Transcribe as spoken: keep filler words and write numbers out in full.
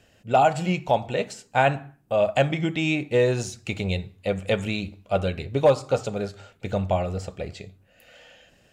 largely complex, and uh, ambiguity is kicking in ev- every other day because customer has become part of the supply chain.